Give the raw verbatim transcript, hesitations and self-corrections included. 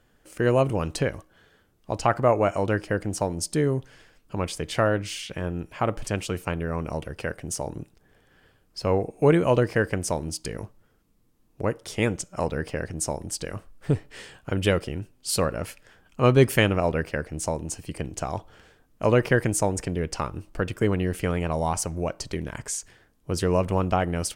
for your loved one too. I'll talk about what elder care consultants do, how much they charge, and how to potentially find your own elder care consultant. So what do elder care consultants do? What can't elder care consultants do? I'm joking, sort of. I'm a big fan of elder care consultants, if you couldn't tell. Elder care consultants can do a ton, particularly when you're feeling at a loss of what to do next. Was your loved one diagnosed